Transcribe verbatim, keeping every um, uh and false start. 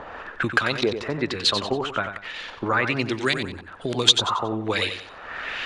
who kindly attended us on horseback, riding in the rain almost the whole way.